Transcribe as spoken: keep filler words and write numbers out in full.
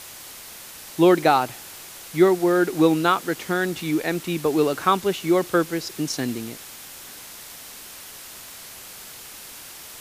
Lord God, your word will not return to you empty, but will accomplish your purpose in sending it.